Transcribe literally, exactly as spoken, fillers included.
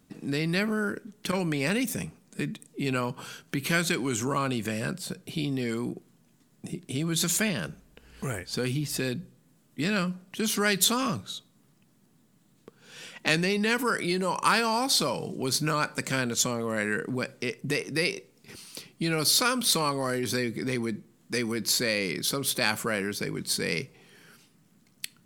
They never told me anything. It, you know, because it was Ronnie Vance, he knew he, he was a fan. Right. So he said, you know, just write songs. And they never, you know, I also was not the kind of songwriter. It, they, they, you know, some songwriters, they they would they would say, some staff writers, they would say,